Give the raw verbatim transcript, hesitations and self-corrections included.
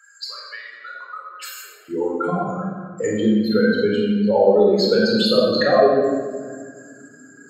like major medical coverage for your car. Engines, transmissions, all really expensive stuff is covered.